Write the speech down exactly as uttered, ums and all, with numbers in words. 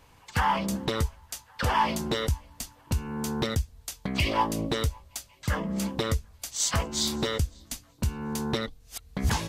eins, drei, vier, fünf, sechs.